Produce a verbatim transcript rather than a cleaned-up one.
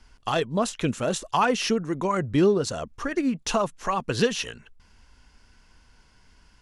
I must confess I should regard Bill as a pretty tough proposition.